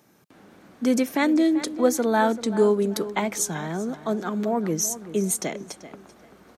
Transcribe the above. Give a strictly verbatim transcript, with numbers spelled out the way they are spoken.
The defendant was allowed to go into exile on Amorgos instead.